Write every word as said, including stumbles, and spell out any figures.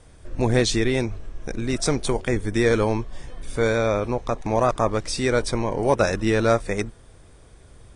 مهاجرين اللي تم التوقيف ديالهم في نقط مراقبة كثيرة، تم الوضع ديالها في عدة